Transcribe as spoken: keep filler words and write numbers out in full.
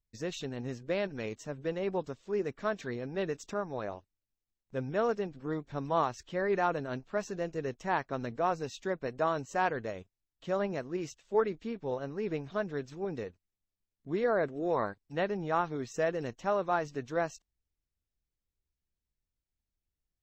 musician and his bandmates have been able to flee the country amid its turmoil. The militant group Hamas carried out an unprecedented attack on the Gaza Strip at dawn Saturday, killing at least forty people and leaving hundreds wounded. "We are at war," Netanyahu said in a televised address.